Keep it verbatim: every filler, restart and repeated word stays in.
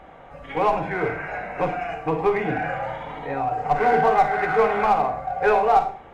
Voilà, monsieur, notre, notre ville. Et, euh, après, on fait la protection animale. Et alors là,